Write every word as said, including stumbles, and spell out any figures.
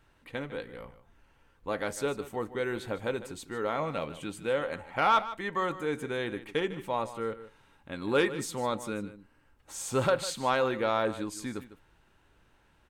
Kennebago. Like I said, the fourth graders have headed to Spirit Island. I was just there. And happy birthday today to Caden Foster and Leighton Swanson. Such smiley guys. You'll see the